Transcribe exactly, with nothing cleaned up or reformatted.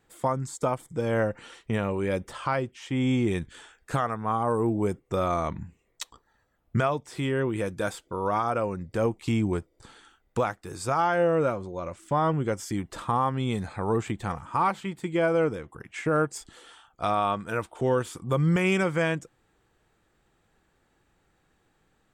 fun stuff there. You know, we had Taichi and Kanemaru with um, Meltier. We had Desperado and Doki with Black Desire. That was a lot of fun. We got to see Utami and Hiroshi Tanahashi together. They have great shirts. Um, and of course, the main event